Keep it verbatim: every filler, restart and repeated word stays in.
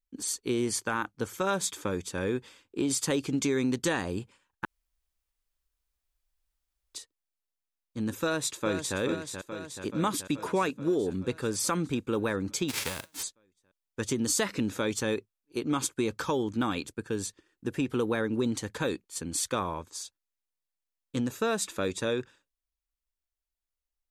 is that the first photo is taken during the day. In the first photo, it must be quite warm because some people are wearing t-shirts. But in the second photo, it must be a cold night because the people are wearing winter coats and scarves. In the first photo,